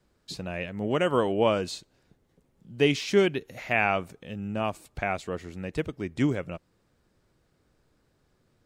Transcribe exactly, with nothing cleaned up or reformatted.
tonight. I mean, whatever it was, they should have enough pass rushers, and they typically do have enough.